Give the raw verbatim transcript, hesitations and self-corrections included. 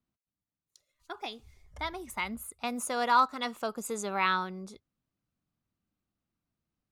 Okay, that makes sense. And so it all kind of focuses around